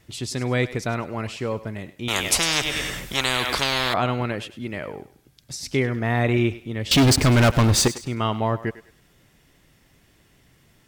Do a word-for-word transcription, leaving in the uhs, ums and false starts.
It's just in a way because I don't want to show up in an E M T, you know, car. I don't want to, you know, scare Maddie. You know, she was coming up on the sixteen mile marker.